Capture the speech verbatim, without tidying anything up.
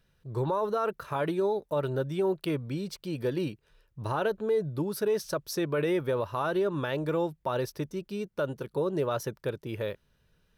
घुमावदार खाड़ियों और नदियों के बीच की गली भारत में दूसरे सबसे बड़े व्यवहार्य मैंग्रोव पारिस्थितिकी तंत्र को निवासित करती है।